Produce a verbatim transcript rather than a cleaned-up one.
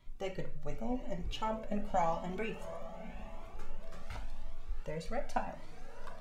They could wiggle and chomp and crawl and breathe. There's Reptile.